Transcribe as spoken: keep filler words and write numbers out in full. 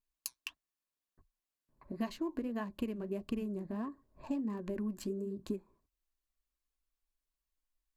Gacumbĩrĩ ga kĩrĩma gĩa Kĩrĩnyaga hena therũji nyingĩ.